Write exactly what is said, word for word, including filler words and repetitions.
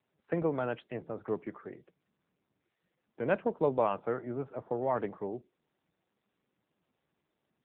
single managed instance group you create. The network load balancer uses a forwarding rule